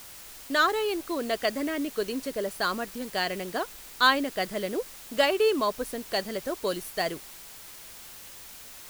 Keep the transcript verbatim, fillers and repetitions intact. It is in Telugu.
నారాయణ్కు ఉన్న కథనాన్ని కుదించగల సామర్థ్యం కారణంగా ఆయన కథలను గై డి మౌపస్సంట్ కథలతో పోలుస్తారు.